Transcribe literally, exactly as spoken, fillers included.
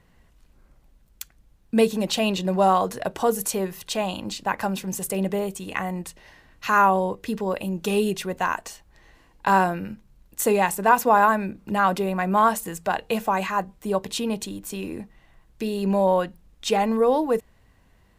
making a change in the world, a positive change that comes from sustainability and how people engage with that. Um, so yeah, so that's why I'm now doing my master's. But if I had the opportunity to be more general with